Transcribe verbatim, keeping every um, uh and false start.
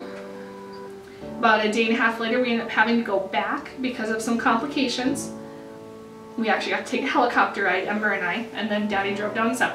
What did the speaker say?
About a day and a half later, we ended up having to go back because of some complications. We actually got to take a helicopter ride, Ember and I, and then Daddy drove down separately.